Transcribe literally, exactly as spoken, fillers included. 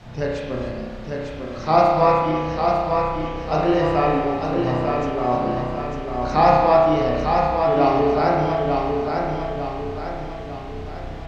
अध्यक्ष पर है। अध्यक्ष पर खास बात ये खास बात ये अगले साल अगले साल चुनाव है। खास बात ये है खास बात राहुल गांधी राहुल गांधी